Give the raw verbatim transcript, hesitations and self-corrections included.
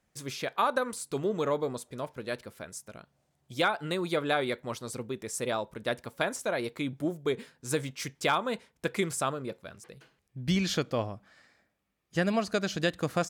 Звище Адамс, тому ми робимо спін-офф про дядька Фенстера. Я не уявляю, як можна зробити серіал про дядька Фенстера, який був би за відчуттями таким самим, як Венздей. Більше того, я не можу сказати, що дядько